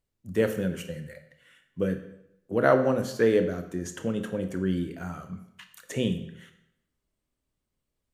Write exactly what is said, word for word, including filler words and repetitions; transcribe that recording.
Definitely understand that. But what I want to say about this twenty twenty-three um, team